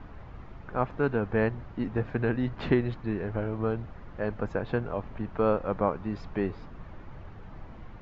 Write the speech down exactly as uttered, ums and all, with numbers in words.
After the ban, it definitely changed the environment and perception of people about this space.